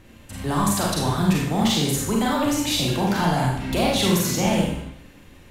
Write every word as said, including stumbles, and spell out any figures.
Last up to one hundred washes without losing shape or colour. Get yours today.